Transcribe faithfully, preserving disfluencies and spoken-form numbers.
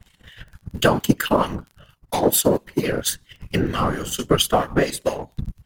Donkey Kong also appears in Mario Superstar Baseball.